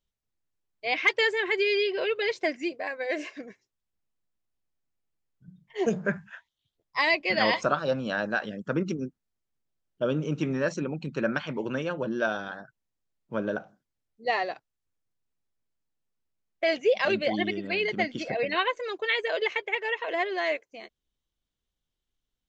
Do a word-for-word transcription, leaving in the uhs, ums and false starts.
يعني حتى مثلا حد يجي يقول بلاش تلزيق بقى انا كده. هو بصراحه يعني لا يعني، طب انت من طب انت من الناس اللي ممكن تلمحي باغنيه ولا ولا لا؟ لا لا تلزيق قوي ب... انت انا بالنسبه لي ده انت مالكيش تلزيق في قوي. الحاجة. انا مثلا لما اكون عايزه اقول لحد حاجه اروح اقولها له دايركت يعني.